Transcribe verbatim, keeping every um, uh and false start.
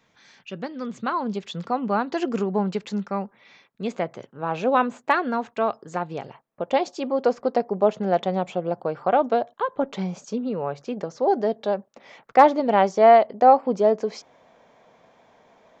że będąc małą dziewczynką, byłam też grubą dziewczynką. Niestety, ważyłam stanowczo za wiele. Po części był to skutek uboczny leczenia przewlekłej choroby, a po części miłości do słodyczy. W każdym razie do chudzielców